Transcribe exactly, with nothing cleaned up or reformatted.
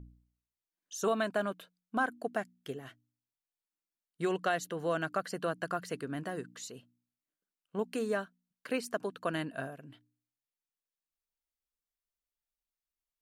Suomentanut Markku Päkkilä. Julkaistu vuonna kaksituhattakaksikymmentäyksi. Lukija Krista Putkonen-Örn.